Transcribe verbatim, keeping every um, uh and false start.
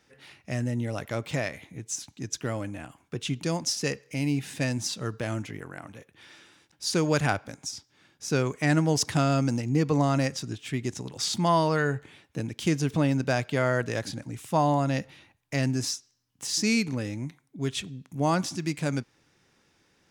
And then you're like, okay, it's it's growing now. But you don't set any fence or boundary around it. So what happens? So animals come and they nibble on it, so the tree gets a little smaller. Then the kids are playing in the backyard. They accidentally fall on it. And this seedling, which wants to become a